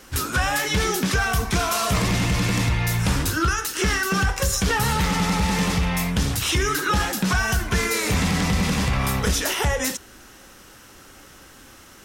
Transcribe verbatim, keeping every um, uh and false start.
Your head is